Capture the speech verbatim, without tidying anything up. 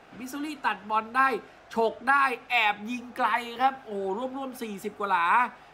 มิสซูรีตัดบอลได้ฉกได้แอบยิงไกลครับโอ้ร่วมๆสี่สิบกว่าหลา